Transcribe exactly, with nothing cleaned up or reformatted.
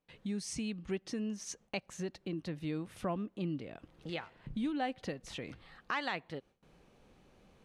you see Britain's exit interview from India. Yeah. You liked it, Sri. I liked it.